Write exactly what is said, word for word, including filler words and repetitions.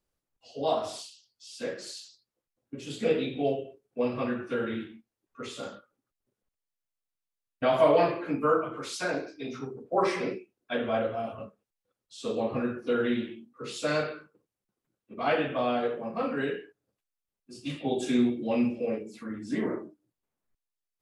plus six, which is going to equal one hundred thirty percent. Now, if I want to convert a percent into a proportion, I divide it by one hundred. So one hundred thirty percent divided by one hundred is equal to one point three zero.